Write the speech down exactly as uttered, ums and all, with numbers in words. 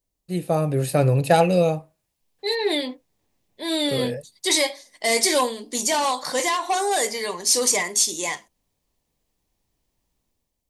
地方，比如像农家乐，嗯嗯，对，就是呃这种比较合家欢乐的这种休闲体验。